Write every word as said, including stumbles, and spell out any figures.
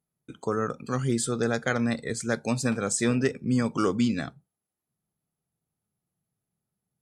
El color rojizo de la carne es la concentración de mioglobina.